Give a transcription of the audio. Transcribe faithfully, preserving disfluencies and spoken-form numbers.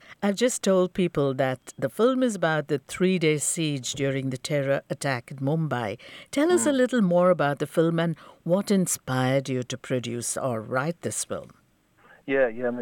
I've just told people that the film is about the three-day siege during the terror attack at Mumbai. Tell mm. us a little more about the film and what inspired you to produce or write this film. Yeah, yeah.